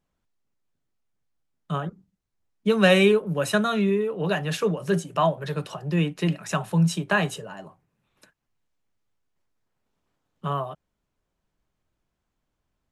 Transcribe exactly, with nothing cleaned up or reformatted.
啊，因为我相当于我感觉是我自己把我们这个团队这两项风气带起来了。啊，